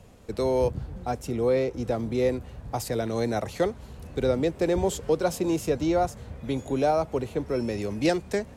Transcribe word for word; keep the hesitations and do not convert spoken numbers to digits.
de todo a Chiloé y también hacia la novena región, pero también tenemos otras iniciativas vinculadas, por ejemplo, al medio ambiente.